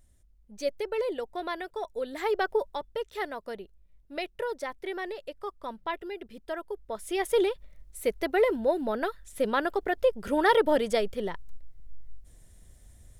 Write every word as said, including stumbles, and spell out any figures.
ଯେତେବେଳେ ଲୋକମାନଙ୍କ ଓହ୍ଲାଇବାକୁ ଅପେକ୍ଷା ନକରି ମେଟ୍ରୋ ଯାତ୍ରୀମାନେ ଏକ କମ୍ପାର୍ଟମେଣ୍ଟ ଭିତରକୁ ପଶିଆସିଲେ, ସେତେବେଳେ ମୋ ମନ ସେମାନଙ୍କ ପ୍ରତି ଘୃଣାରେ ଭରିଯାଇଥିଲା।